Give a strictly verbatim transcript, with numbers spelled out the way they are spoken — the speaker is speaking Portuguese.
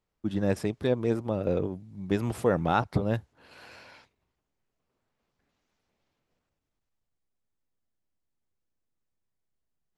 né? Sempre é a mesma, o mesmo formato, né?